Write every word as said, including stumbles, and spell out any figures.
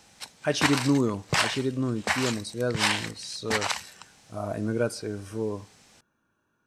очередную, очередную тему, связанную с э, иммиграцией в